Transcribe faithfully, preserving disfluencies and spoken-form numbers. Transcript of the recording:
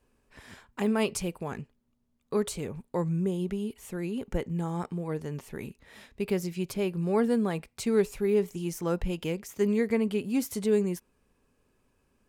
I might take one or two or maybe three, but not more than three. Because if you take more than like two or three of these low pay gigs, then you're going to get used to doing these